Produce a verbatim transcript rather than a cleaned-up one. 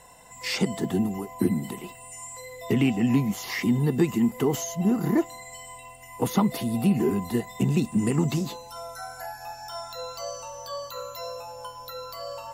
skjedde det noe underlig. Det lille lysskinnet begynte å snurre, og samtidig lød det en liten melodi.